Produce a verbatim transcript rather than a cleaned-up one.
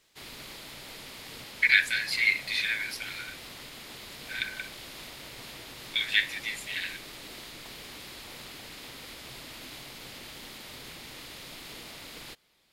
Yani sen şey düşünemiyorsun orada. Ee, objektif değilsin yani.